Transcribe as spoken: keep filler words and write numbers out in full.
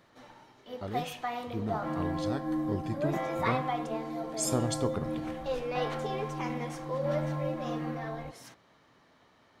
Alice donà al Zack el títol de Sebastòcrata. In nineteen ten, the school was renamed Millers